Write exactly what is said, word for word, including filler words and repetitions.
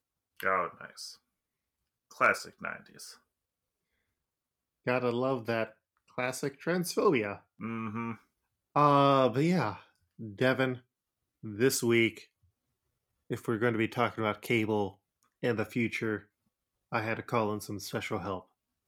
Oh, nice. Classic nineties. Gotta love that classic transphobia. Mm-hmm. Uh, but yeah, Devin, this week, if we're going to be talking about cable and the future, I had to call in some special help.